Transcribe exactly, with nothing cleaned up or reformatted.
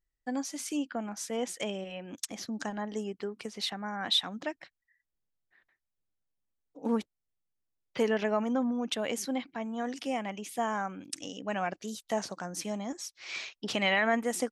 No sé si conoces, em, es un canal de YouTube que se llama Soundtrack. Uy, te lo recomiendo mucho. Es un español que analiza, mm, eh, bueno, artistas o canciones y generalmente hace